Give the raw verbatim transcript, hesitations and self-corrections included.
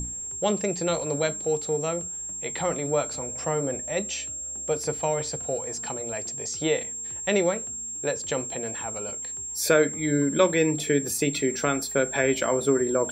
One thing to note on the web portal though, it currently works on Chrome and Edge, but Safari support is coming later this year. Anyway, let's jump in and have a look. So you log into the C two transfer page. I was already logged